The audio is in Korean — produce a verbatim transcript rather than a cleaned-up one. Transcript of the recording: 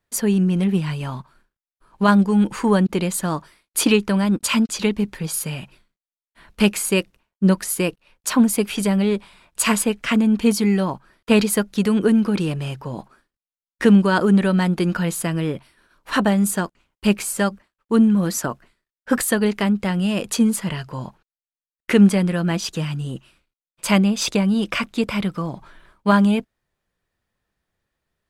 소인민을 위하여 왕궁 후원들에서 칠 일 동안 잔치를 베풀세 백색, 녹색, 청색 휘장을 자색 가는 배줄로 대리석 기둥 은고리에 매고 금과 은으로 만든 걸상을 화반석, 백석, 운모석, 흑석을 깐 땅에 진설하고 금잔으로 마시게 하니 잔의 식양이 각기 다르고 왕의